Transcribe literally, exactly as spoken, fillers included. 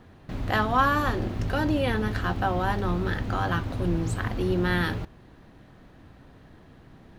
แปลว่าก็ดีแล้วนะคะแปลว่าน้องหมาก็รักคุณสาดีมาก